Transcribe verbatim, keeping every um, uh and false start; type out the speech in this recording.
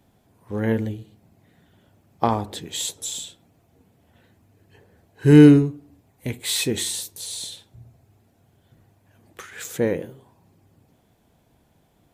really artists who exists and prevail